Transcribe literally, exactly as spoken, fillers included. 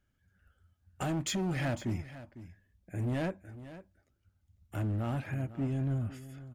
I'm too happy, and yet I'm not happy enough.